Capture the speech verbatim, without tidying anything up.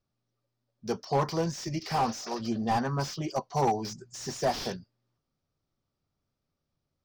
The Portland City Council unanimously opposed secession.